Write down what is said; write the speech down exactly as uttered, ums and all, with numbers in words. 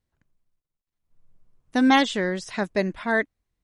The measures have been part